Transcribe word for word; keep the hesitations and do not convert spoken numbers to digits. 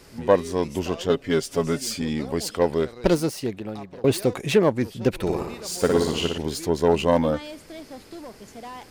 Bardzo dużo czerpie z tradycji wojskowych. Prezes Jagiellonii Białystok, Ziemowit Deptuła. Z tego, że zostało założone